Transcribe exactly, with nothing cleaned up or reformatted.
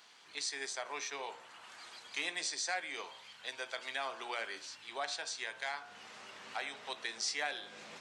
ese desarrollo que es necesario en determinados lugares. Y vaya si acá hay un potencial